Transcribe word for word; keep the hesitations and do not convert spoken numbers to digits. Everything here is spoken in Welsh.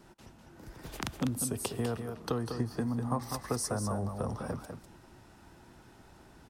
Yn sicr, doedd hi ddim yn holl bresennol fel hyn.